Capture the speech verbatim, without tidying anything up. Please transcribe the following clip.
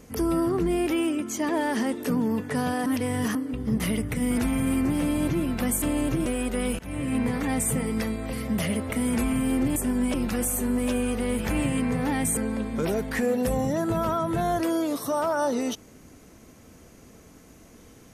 तू मेरी चाहतों का धड़कने मेरी बसेरे रहे ना सनम, धड़कने में बस में रहे ना सनम, रख लेना मेरी ख्वाहिश।